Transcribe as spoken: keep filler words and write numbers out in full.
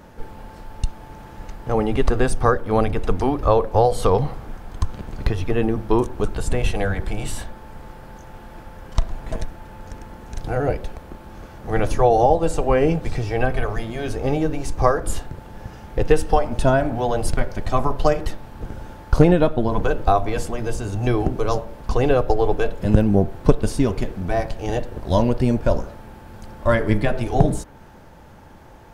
Now when you get to this part, you want to get the boot out also, because you get a new boot with the stationary piece. Okay. Alright. We're going to throw all this away because you're not going to reuse any of these parts. At this point in time, we'll inspect the cover plate, clean it up a little bit. Obviously this is new, but I'll clean it up a little bit, and then we'll put the seal kit back in it along with the impeller. Alright, we've got the old